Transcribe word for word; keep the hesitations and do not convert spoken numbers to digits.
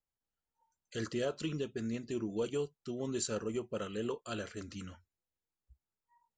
El teatro independiente uruguayo tuvo un desarrollo paralelo al argentino.